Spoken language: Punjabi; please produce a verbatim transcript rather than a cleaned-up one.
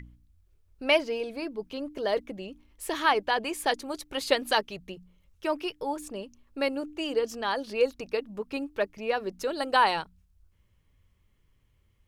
ਮੈਂ ਰੇਲਵੇ ਬੁਕਿੰਗ ਕਲਰਕ ਦੀ ਸਹਾਇਤਾ ਦੀ ਸੱਚਮੁੱਚ ਪ੍ਰਸ਼ੰਸਾ ਕੀਤੀ ਕਿਉਂਕਿ ਉਸ ਨੇ ਮੈਨੂੰ ਧੀਰਜ ਨਾਲ ਰੇਲ ਟਿਕਟ ਬੁਕਿੰਗ ਪ੍ਰਕਿਰਿਆ ਵਿੱਚੋਂ ਲੰਘਾਇਆ।